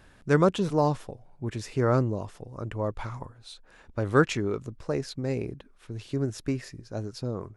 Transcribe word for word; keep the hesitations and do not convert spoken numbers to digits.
There much is lawful, which is here unlawful unto our powers, by virtue of the place made for the human species as its own.